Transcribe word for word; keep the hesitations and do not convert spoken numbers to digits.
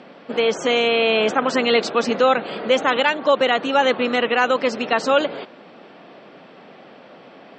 Estamos en el expositor de esta gran cooperativa de primer grado que es Vicasol.